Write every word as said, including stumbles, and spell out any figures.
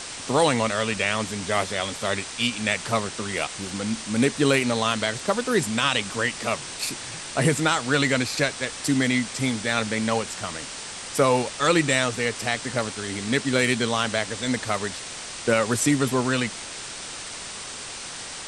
throwing on early downs, and Josh Allen started eating that cover three up. He was man- manipulating the linebackers. Cover three is not a great coverage. Like, it's not really going to shut that too many teams down if they know it's coming. So early downs, they attacked the cover three. He manipulated the linebackers in the coverage. The receivers were really